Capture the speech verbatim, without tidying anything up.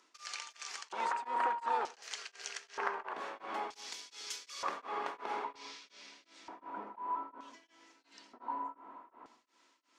He's two for two.